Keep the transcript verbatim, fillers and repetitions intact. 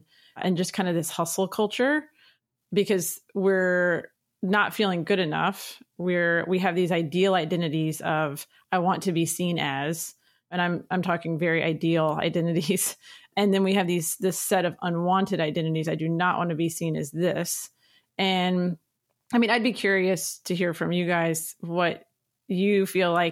and just kind of this hustle culture because we're not feeling good enough. We're, we have these ideal identities of, I want to be seen as, and I'm, I'm talking very ideal identities. And then we have these, this set of unwanted identities. I do not want to be seen as this. And I mean, I'd be curious to hear from you guys what you feel like